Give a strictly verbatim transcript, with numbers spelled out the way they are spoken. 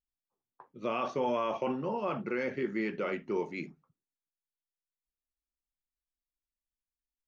Ddaeth o â honno adre hefyd a'i dofi.